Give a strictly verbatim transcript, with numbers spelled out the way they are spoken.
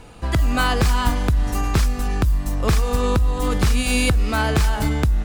My life, oh dear, my life.